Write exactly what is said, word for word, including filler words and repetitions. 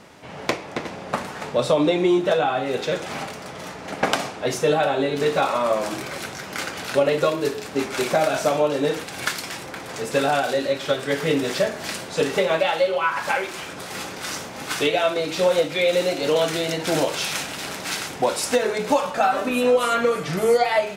But something mean tell her here, check. I still had a little bit of um when I dumped the, the, the can of salmon in it, I still had a little extra drip in the check. So the thing I got a little watery. So you gotta make sure when you're draining it, you don't drain it too much. But still we put cause we wanna know dry.